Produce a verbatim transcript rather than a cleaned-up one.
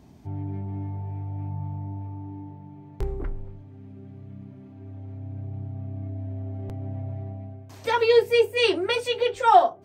W C C, mission control.